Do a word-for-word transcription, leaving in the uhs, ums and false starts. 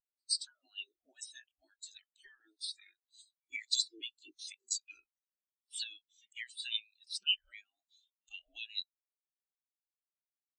externally with it, or to their parents, that you're just making things up. So you're saying it's not real, but what it